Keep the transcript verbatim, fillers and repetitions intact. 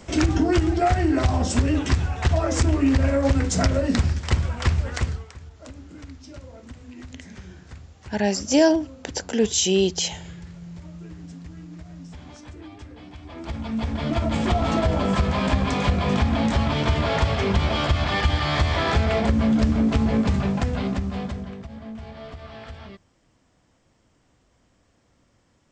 Green Day last week. I saw you there on the telly. Раздел «Подключить».